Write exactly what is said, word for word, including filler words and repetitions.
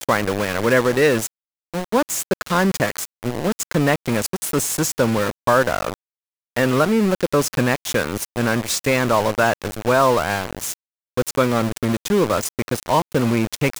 trying to win or whatever it is. What's the context? What's connecting us? What's the system we're a part of? And let me look at those connections and understand all of that as well as what's going on between the two of us, because often we take